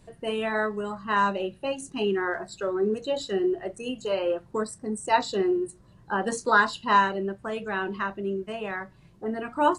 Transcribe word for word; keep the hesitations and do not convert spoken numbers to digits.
There we'll have a face painter, a strolling magician, a D J, of course concessions, uh, the splash pad and the playground happening there. And then across